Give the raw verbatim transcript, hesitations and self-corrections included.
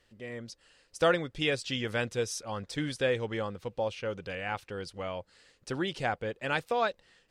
games. Starting with P S G Juventus on Tuesday. He'll be on the football show the day after as well to recap it. And I thought